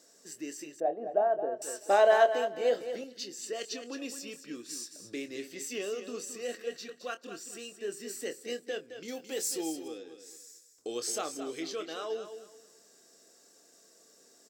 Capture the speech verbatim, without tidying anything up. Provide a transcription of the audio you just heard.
descentralizadas para atender vinte e sete municípios, beneficiando cerca de quatrocentas e setenta mil pessoas. O SAMU Regional